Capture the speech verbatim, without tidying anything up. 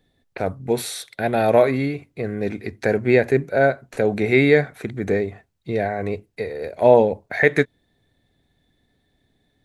طب بص، انا رأيي ان ال- التربية تبقى توجيهية في البداية، يعني اه آه، حتة.